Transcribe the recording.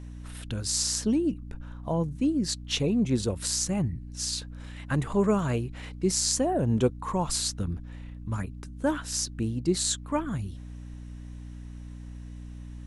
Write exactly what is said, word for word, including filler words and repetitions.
After sleep are these changes of sense, and Horai, discerned across them, might thus be described.